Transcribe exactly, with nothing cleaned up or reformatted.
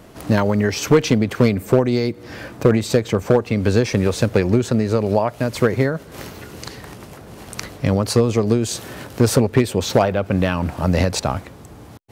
Now when you're switching between forty-eight, thirty-six, or fourteen position, you'll simply loosen these little lock nuts right here. And once those are loose, this little piece will slide up and down on the headstock.